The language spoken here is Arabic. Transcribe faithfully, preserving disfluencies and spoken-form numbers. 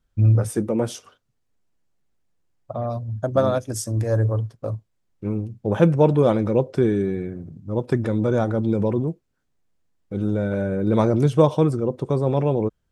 مم. بس يبقى مشوي. اه، بحب انا مم. الاكل السنجاري برضه ده. مم. وبحب برضو يعني جربت جربت الجمبري عجبني برضو. ال- اللي ما عجبنيش بقى خالص، جربته كذا مرة